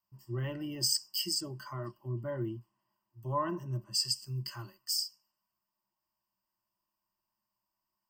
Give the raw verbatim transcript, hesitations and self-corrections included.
rarely a schizocarp or berry, borne in a persistent calyx.